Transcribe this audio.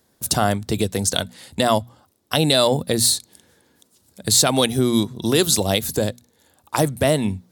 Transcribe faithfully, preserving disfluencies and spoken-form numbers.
time to get things done. Now, I know as as someone who lives life that I've been